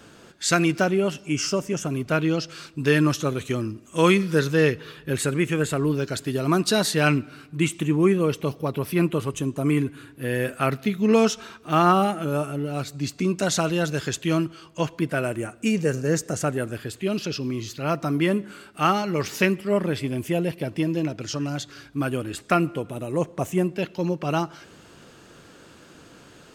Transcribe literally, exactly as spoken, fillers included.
sanitarios y sociosanitarios de nuestra región. Hoy, desde el Servicio de Salud de Castilla-La Mancha, se han distribuido estos cuatrocientos ochenta mil eh, artículos a, a las distintas áreas de gestión hospitalaria y desde estas áreas de gestión se suministrará también a los centros residenciales que atienden a personas mayores, tanto para los pacientes como para